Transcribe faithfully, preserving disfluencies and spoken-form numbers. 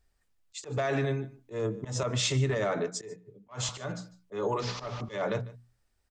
İşte Berlin'in e, mesela bir şehir eyaleti, başkent, e, orası farklı bir eyalet.